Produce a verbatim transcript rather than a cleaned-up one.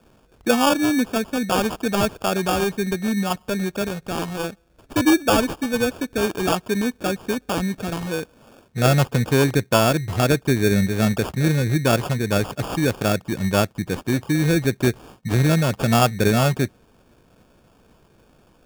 बिहार में मुसलसल बारिश के बाद कारोबारी जिंदगी मुअत्तल होकर रहता है। शदीद बारिश की वजह से कई इलाके में कल से पानी खड़ा है। लाइन ऑफ कंट्रोल के पार भारत के जरिए इंतजाम कश्मीर में भी बारिशों के बारिश अस्सी अफराद की अमदाद की तस्दीक हुई है, जबकि जहला में तनाब दरियाओं के